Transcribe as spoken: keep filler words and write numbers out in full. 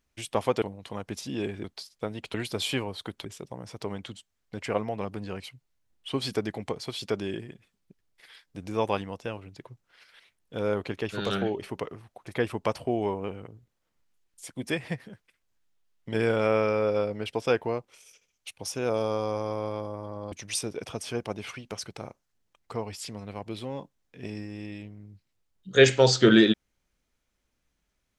Juste parfois, t'as ton, ton appétit et t'indique t'as juste à suivre ce que tu ça t'emmène, ça t'emmène tout naturellement dans la bonne direction. Sauf si t'as des compas, sauf si t'as des, des désordres alimentaires ou je ne sais quoi. Euh, auquel cas il faut pas Ouais. trop, il faut pas, auquel cas il faut pas trop euh, s'écouter. Mais, euh, mais je pensais à quoi? Je pensais à que tu puisses être attiré par des fruits parce que ta corps estime en avoir besoin. Et Après, je pense que les,